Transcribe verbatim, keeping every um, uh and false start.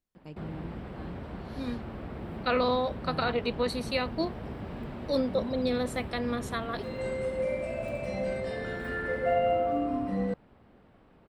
kayak gimana kan. Hmm. Kalau Kakak ada di posisi aku, untuk menyelesaikan masalah